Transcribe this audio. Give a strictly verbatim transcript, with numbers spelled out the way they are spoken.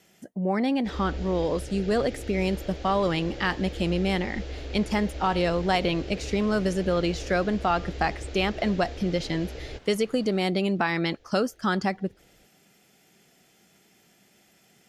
Warning and haunt rules. You will experience the following at McKamey Manor: intense audio, lighting, extreme low visibility, strobe and fog effects, damp and wet conditions, physically demanding environment, close contact with